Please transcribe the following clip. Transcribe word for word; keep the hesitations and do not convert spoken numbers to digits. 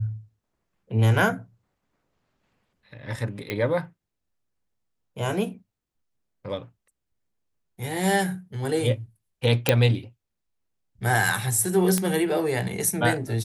ان انا آخر ج- إجابة. يعني. غلط. ياه، امال هي ايه؟ هي الكاميليا. ما حسيته اسم غريب قوي، يعني اسم ما بنت.